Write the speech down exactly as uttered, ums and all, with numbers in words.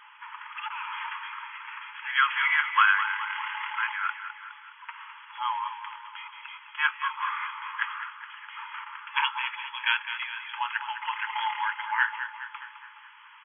Wonderful, wonderful award for